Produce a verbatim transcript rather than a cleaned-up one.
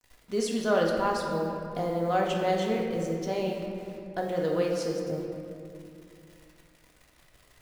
This result is possible, and in large measure is attained under the weight system.